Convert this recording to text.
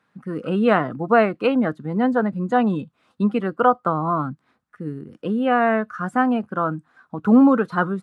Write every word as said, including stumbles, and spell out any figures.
그 에이알 모바일 게임이었죠. 몇 년 전에 굉장히 인기를 끌었던 그 에이알 가상의 그런 어 동물을 잡을